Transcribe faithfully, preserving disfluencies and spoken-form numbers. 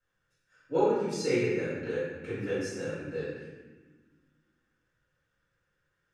What would you say to them to convince them that